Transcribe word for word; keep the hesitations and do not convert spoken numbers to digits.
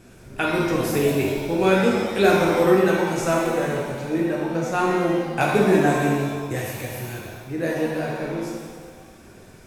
abin tausayi ne, kuma duk labarbarun da muka samu da rahotanni da muka samu abin da na gani ya fi kafin haka gidajen da aka rusa